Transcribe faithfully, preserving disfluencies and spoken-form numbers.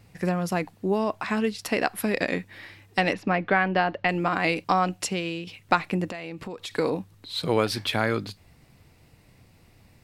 Because everyone's like, what? How did you take that photo? And it's my granddad and my auntie back in the day in Portugal. So as a child,